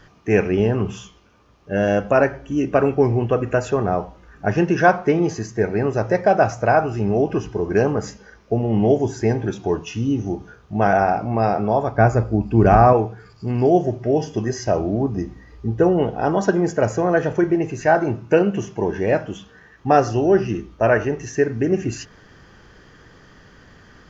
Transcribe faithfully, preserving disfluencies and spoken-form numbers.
terrenos uh, para, que, para um conjunto habitacional. A gente já tem esses terrenos até cadastrados em outros programas, como um novo centro esportivo, uma, uma nova casa cultural, um novo posto de saúde. Então, a nossa administração ela já foi beneficiada em tantos projetos, mas hoje, para a gente ser beneficiado,